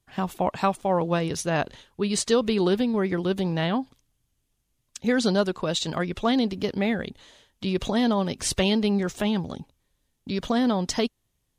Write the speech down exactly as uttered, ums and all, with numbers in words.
How far, how far away is that? Will you still be living where you're living now? Here's another question. Are you planning to get married? Do you plan on expanding your family? Do you plan on taking